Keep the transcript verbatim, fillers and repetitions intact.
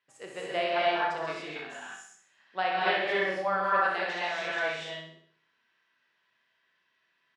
is that they have more to do than us. Like, there's more for the next generation